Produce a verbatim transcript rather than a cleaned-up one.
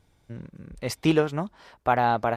estilos, ¿no? Para, para